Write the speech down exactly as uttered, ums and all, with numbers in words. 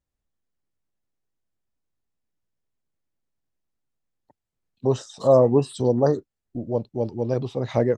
بص اه بص والله. وال- وال- والله بص لك حاجه.